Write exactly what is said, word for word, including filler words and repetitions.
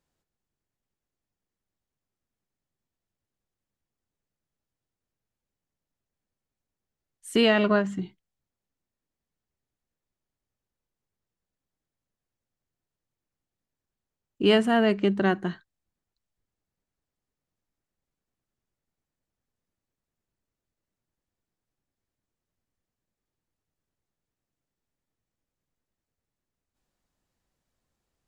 Sí, algo así. ¿Y esa de qué trata?